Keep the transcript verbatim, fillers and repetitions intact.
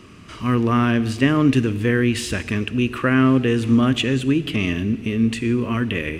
our lives down to the very second we crowd as much as we can into our day.